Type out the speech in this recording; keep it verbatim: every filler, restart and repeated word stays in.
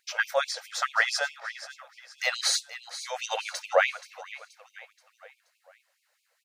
Netflix, if for some reason, it'll, it'll move a little bit to the right.